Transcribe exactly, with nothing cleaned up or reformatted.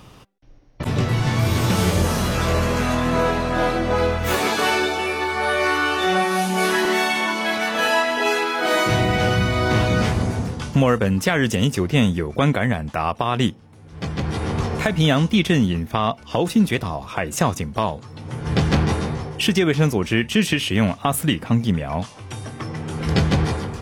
墨尔本假日检疫酒店有关感染达八例。太平洋地震引发豪勋绝岛海啸警报。世界卫生组织支持使用阿斯利康疫苗。